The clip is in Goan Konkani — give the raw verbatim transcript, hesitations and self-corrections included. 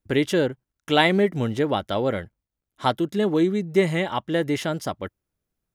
टेंपरेचर, क्लायमेट म्हणजे वातावरण. हातूंतलें वैविध्य हें आपल्या देशांत सांपडटा.